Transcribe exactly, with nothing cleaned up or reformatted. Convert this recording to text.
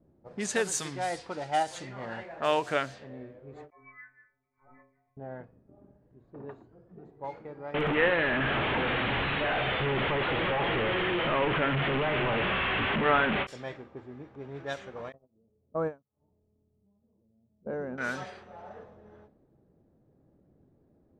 He's had some... The guy had put a hatch in here. Oh, okay. And he, he's there. You see this, this bulkhead right here? Yeah. He replaced the bulkhead. Oh, okay. The red light. Right. To make it, because you need, you need that for the landing. Oh, yeah. Very nice.